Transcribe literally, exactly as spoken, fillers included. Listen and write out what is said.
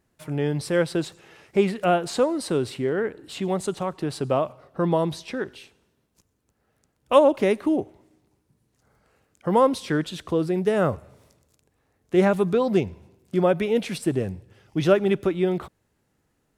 afternoon. Sarah says, hey, uh, so-and-so's here. She wants to talk to us about her mom's church. Oh, okay, cool. Her mom's church is closing down. They have a building you might be interested in. Would you like me to put you in contact?